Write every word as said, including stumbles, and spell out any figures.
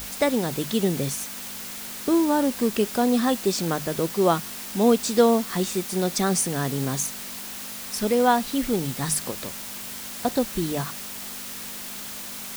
したりができるんです。運悪く血管に入ってしまった毒はもう一度排泄のチャンスがあります。それは皮膚に出すこと。アトピーや